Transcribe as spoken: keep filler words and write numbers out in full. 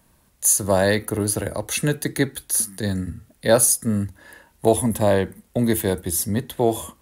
zwei größere Abschnitte gibt. Den ersten Wochenteil ungefähr bis Mittwoch